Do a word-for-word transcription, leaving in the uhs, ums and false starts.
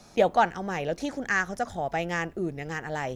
เดี๋ยวก่อนเอาใหม่แล้วที่คุณอาเขาจะขอไปงานอื่นเนี่ยงานอะไร